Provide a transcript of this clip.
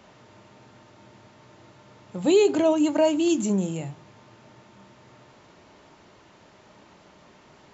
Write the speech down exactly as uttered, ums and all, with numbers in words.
выиграл евровидение